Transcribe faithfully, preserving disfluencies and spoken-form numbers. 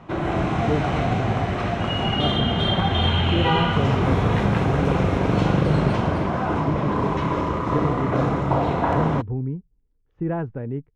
भूमि, सिराज दैनिक,